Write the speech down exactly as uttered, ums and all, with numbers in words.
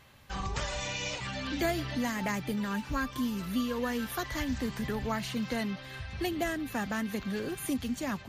Đây là Đài Tiếng Nói Hoa Kỳ V O A phát thanh từ thủ đô Washington. Linh Đan và Ban Việt ngữ xin kính chào quý